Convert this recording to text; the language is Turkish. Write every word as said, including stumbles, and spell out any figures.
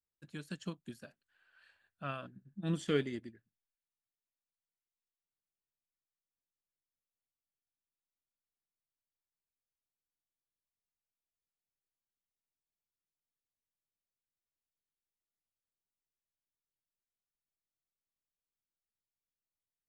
diyorsa çok güzel. Aa, onu söyleyebilirim.